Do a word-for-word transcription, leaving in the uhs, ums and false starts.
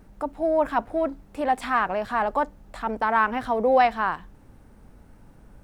ก็พูดค่ะพูดทีละฉากเลยค่ะแล้วก็ทำตารางให้เขาด้วยค่ะ